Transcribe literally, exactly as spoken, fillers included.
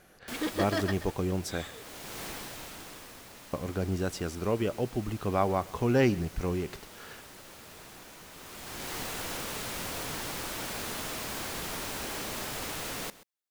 bardzo niepokojące. Organizacja Zdrowia opublikowała kolejny projekt